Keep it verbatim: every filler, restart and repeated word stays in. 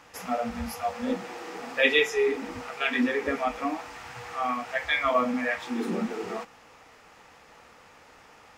తెలుస్తుంది. దయచేసి అట్లాంటివి జరిగితే మాత్రం కఠినంగా వాళ్ళ మీద యాక్షన్ తీసుకోవడం జరుగుతుంది.